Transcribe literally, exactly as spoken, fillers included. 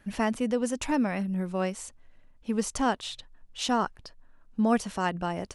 and fancied there was a tremor in her voice. He was touched, shocked, mortified by it.